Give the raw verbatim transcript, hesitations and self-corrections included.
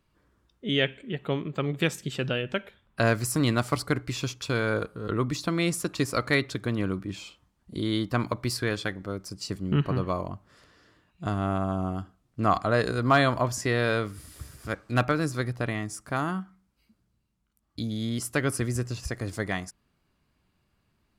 I jak, jaką tam gwiazdki się daje, tak? E, wiesz co, nie, na Foursquare piszesz, czy lubisz to miejsce, czy jest okej, czy go nie lubisz. I tam opisujesz jakby, co ci się w nim mhm. podobało. E, no, ale mają opcję, w, na pewno jest wegetariańska i z tego, co widzę, też jest jakaś wegańska.